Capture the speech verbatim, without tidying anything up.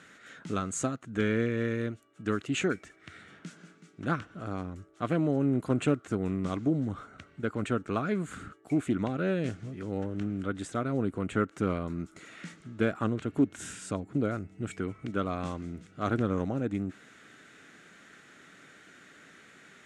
lansat de Dirty Shirt. Da, avem un concert, un album de concert live cu filmare, o înregistrare a unui concert de anul trecut sau cum doi ani, nu știu, de la Arenele Romane din